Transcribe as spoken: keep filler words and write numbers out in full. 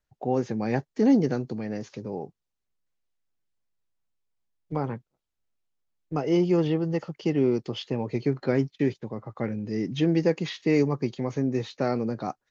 こうですね。まあ、やってないんでなんとも言えないですけど、まあ、なんか、まあ、営業自分でかけるとしても、結局外注費とかかかるんで、準備だけしてうまくいきませんでしたの、なんか、